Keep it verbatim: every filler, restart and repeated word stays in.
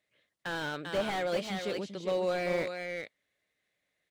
Um, they um, had a relationship, had a relationship with the Lord. With the Lord.